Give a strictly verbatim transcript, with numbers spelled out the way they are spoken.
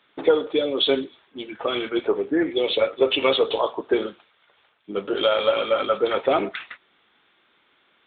מכאן הוציאנו השם ממצרים מבית עבדים, זו התשובה שהתורה כותבת לבן נתן.